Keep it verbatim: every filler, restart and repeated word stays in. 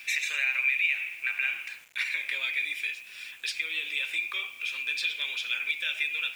¿Es eso de aromería? ¿Una planta? ¿Qué va? ¿Qué dices? Es que hoy el día cinco los ondenses vamos a la ermita haciendo una